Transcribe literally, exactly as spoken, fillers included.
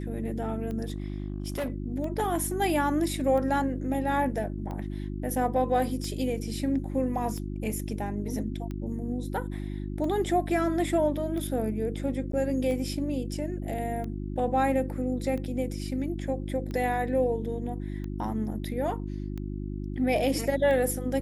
şöyle davranır. İşte burada aslında yanlış rollenmeler de var. Mesela baba hiç iletişim kurmaz eskiden bizim toplumumuzda. Bunun çok yanlış olduğunu söylüyor. Çocukların gelişimi için e, babayla kurulacak iletişimin çok çok değerli olduğunu anlatıyor. Ve eşler arasında